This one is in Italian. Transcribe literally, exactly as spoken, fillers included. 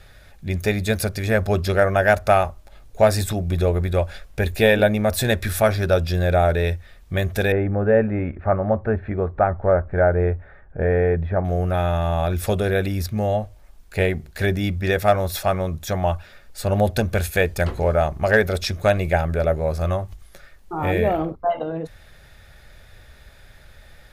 l'intelligenza artificiale può giocare una carta quasi subito, capito? Perché l'animazione è più facile da generare, mentre i modelli fanno molta difficoltà ancora a creare, eh, diciamo, una, il fotorealismo che è credibile, fanno, fanno, insomma, sono molto imperfetti ancora. Magari tra cinque anni cambia la cosa, no? No, io Eh, non credo che